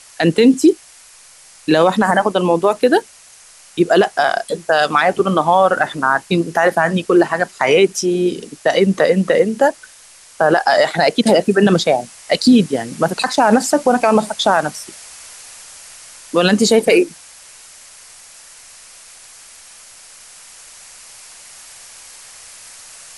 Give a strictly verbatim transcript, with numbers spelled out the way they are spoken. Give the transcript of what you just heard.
انتمتي. لو احنا هناخد الموضوع كده يبقى لا، انت معايا طول النهار، احنا عارفين، انت عارف عني كل حاجه في حياتي، انت انت انت انت فلا، احنا اكيد هيبقى في بينا مشاعر اكيد، يعني ما تضحكش على نفسك وانا كمان ما اضحكش على نفسي. ولا انت شايفه ايه؟